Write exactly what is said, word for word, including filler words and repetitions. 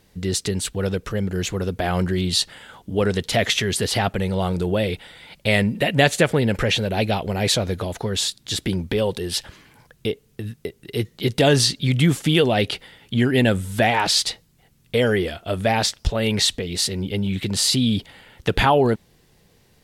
distance, what are the perimeters, what are the boundaries, what are the textures that's happening along the way. And that that's definitely an impression that I got when I saw the golf course just being built is it it it, it does, you do feel like you're in a vast area, a vast playing space, and, and you can see the power of